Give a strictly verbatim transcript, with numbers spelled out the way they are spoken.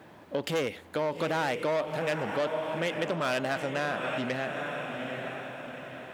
โอเคก็ก็ได้ก็ทั้งนั้นผมก็ไม่ไม่ต้องมาแล้วนะฮะข้างหน้าดีไหมฮะ